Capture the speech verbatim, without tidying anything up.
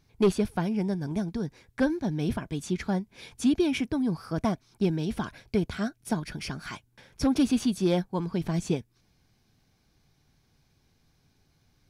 那些烦人的能量盾根本没法被击穿，即便是动用核弹也没法对它造成伤害。从这些细节我们会发现，